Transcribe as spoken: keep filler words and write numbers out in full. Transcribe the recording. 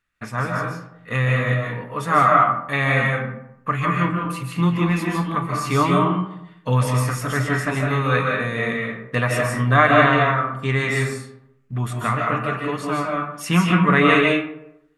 ¿sabes? Eh, o sea, eh, por ejemplo, si tú no tienes una profesión o si estás recién saliendo de, de- de la secundaria, quieres buscar cualquier cosa, siempre por ahí hay